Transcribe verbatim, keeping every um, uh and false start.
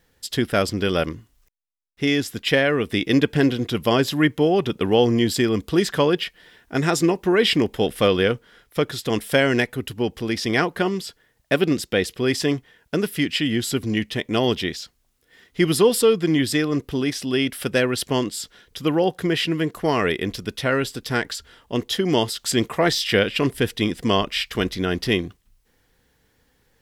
It's two thousand eleven. He is the chair of the Independent Advisory Board at the Royal New Zealand Police College and has an operational portfolio focused on fair and equitable policing outcomes, evidence-based policing, and the future use of new technologies. He was also the New Zealand police lead for their response to the Royal Commission of Inquiry into the terrorist attacks on two mosques in Christchurch on fifteenth of March twenty nineteen.